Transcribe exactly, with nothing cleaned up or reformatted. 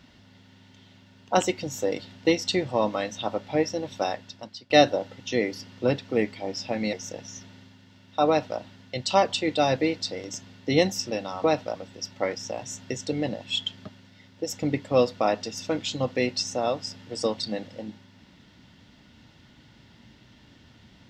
As you can see, these two hormones have opposing effect and together produce blood glucose homeostasis. However, in type two diabetes, the insulin arm of this process is diminished. This can be caused by dysfunctional beta cells, resulting in, in